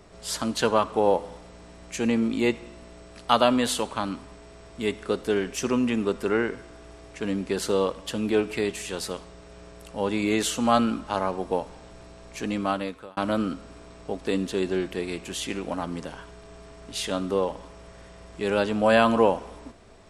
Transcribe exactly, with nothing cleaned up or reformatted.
상처받고 주님 옛 아담에 속한 옛 것들, 주름진 것들을 주님께서 정결케 해주셔서 오직 예수만 바라보고 주님 안에 거하는 복된 저희들 되게 해주시기를 원합니다. 이 시간도 여러 가지 모양으로